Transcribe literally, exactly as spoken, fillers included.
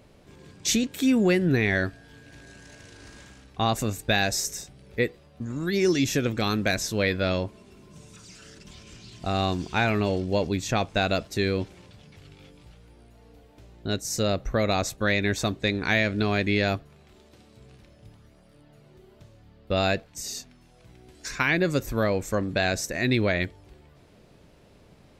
Cheeky win there off of Best. It really should have gone Best's way though. Um, I don't know what we chopped that up to. That's uh, Protoss Brain or something. I have no idea. But kind of a throw from Best. Anyway,